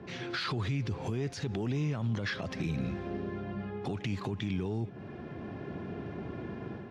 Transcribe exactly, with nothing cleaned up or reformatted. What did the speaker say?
শহীদ হয়েছে বলে আমরা স্বাধীন। কোটি কোটি লোক